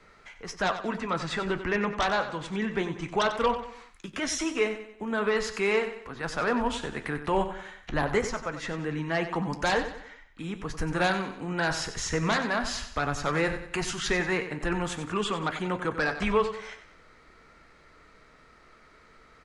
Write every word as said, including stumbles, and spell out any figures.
esta última sesión del Pleno para dos mil veinticuatro. ¿Y qué sigue una vez que, pues ya sabemos, se decretó la desaparición del I N A I como tal? Y pues tendrán unas semanas para saber qué sucede en términos incluso, imagino que operativos.